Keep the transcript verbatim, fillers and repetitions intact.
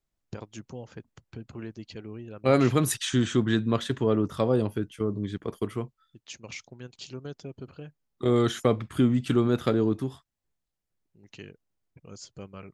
Perdre du poids, en fait, peut brûler des calories, la Ouais, mais le marche. problème, c'est que je, suis je suis obligé de marcher pour aller au travail, en fait, tu vois, donc j'ai pas trop le choix. Et tu marches combien de kilomètres à peu près? Euh, je fais à peu près huit kilomètres aller-retour. Ok, ouais, c'est pas mal.